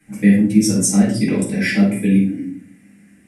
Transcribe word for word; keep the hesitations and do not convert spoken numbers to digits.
Während dieser Zeit jedoch der Stadt Willingen.